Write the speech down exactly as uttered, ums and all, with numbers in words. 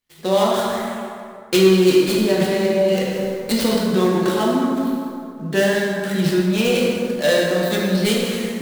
Dehors, et il y avait une sorte d'hologramme d'un prisonnier euh, dans ce musée.